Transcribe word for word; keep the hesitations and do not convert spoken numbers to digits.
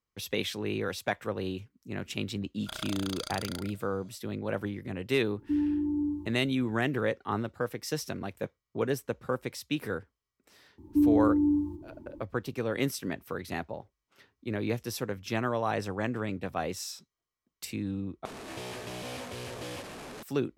or spatially or spectrally, you know, changing the E Q, adding reverbs, doing whatever you're going to do. And then you render it on the perfect system. Like the what is the perfect speaker for a particular instrument, for example? You know, you have to sort of generalize a rendering device to a flute